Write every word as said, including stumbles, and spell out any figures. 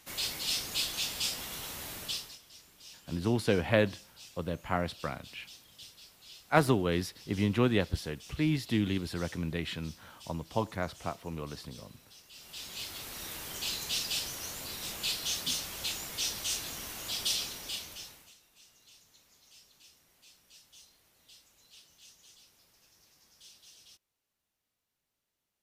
and is also head of their Paris branch. As always, if you enjoyed the episode, please do leave us a recommendation on the podcast platform you're listening on.